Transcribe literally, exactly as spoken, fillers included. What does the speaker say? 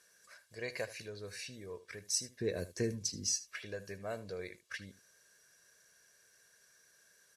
Greka filozofio precipe atentis pri la demandoj pri